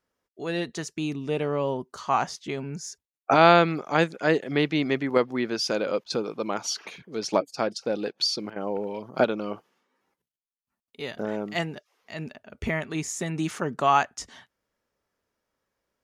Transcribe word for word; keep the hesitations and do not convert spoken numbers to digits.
would it just be literal costumes? Um, I, I maybe maybe Web Weavers set it up so that the mask was like tied to their lips somehow, or I don't know. Yeah, um, and and apparently Cindy forgot